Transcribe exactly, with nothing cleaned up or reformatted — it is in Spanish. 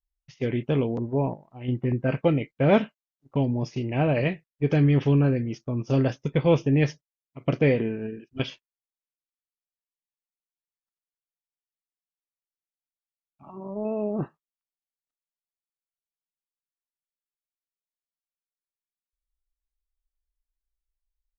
Si ahorita lo vuelvo a intentar conectar, como si nada, ¿eh? Yo también fue una de mis consolas. ¿Tú qué juegos tenías? Aparte del Smash. Oh,